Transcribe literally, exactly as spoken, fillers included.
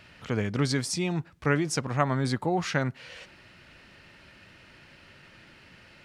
Людей. Друзі, всім привіт, це програма Music Ocean.